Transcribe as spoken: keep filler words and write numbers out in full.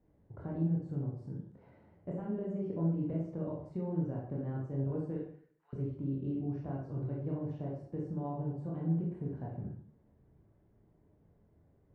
Ukraine zu nutzen. Es handele sich um die beste Option, sagte Merz in Brüssel, wo sich die E U-Staats- und Regierungschefs bis morgen zu einem Gipfel treffen.